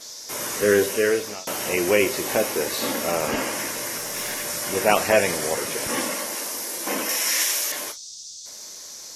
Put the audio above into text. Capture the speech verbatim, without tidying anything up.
There is there is not a way to cut this uh, without having a water jet.